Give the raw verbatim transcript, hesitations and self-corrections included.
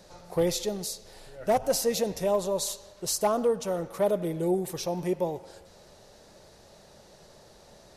questions. That decision tells us the standards are incredibly low for some people,